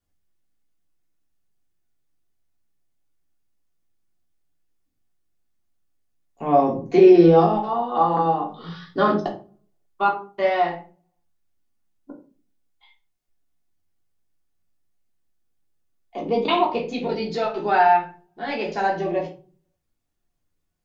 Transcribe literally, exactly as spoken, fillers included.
Oddio, non ce la fate. E vediamo che tipo di gioco è. Non è che c'è la geografia.